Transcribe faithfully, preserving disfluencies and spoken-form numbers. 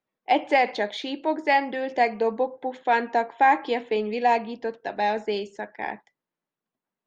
Egyszer csak sípok zendültek, dobok puffantak, fáklyafény világította be az éjszakát.